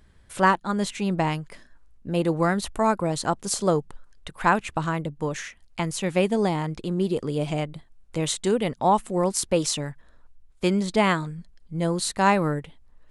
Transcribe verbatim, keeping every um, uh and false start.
flat on the stream bank, made a worm's progress up the slope to crouch behind a bush and survey the land immediately ahead. There stood an off-world spacer, fins down, nose skyward.